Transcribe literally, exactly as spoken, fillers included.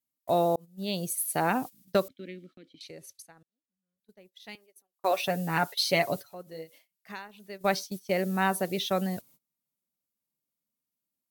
o miejsca, do których wychodzi się z psami. Tutaj wszędzie są kosze na psie odchody. Każdy właściciel ma zawieszony